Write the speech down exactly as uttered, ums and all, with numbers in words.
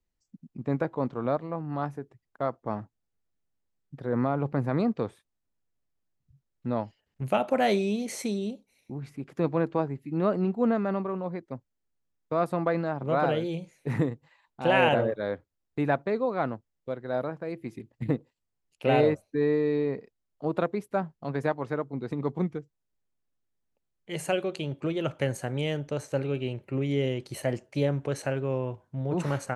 Intentas controlarlo, más se te escapa. Entre más los pensamientos. No. Va por ahí, sí, Uy, sí, es que te me pone todas difíciles. No, ninguna me ha nombrado un objeto. Todas son vainas va por raras. ahí. A ver, a ver, Claro, a ver. Si la pego, gano, porque la verdad está difícil. claro. Este, otra pista, aunque sea por cero punto cinco puntos. Es algo que incluye los pensamientos, es algo que incluye quizá el tiempo, es algo mucho Uf, más